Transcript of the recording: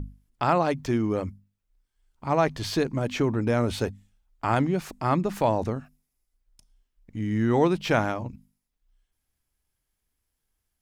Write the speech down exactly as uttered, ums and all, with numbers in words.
I like to, um, I like to sit my children down and say, I'm your, I'm the father. You're the child.